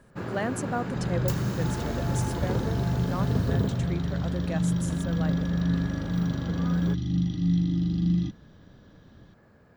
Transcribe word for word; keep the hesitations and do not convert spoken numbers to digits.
A glance about the table convinced her that Missus Fairford could not have meant to treat her other guests so lightly.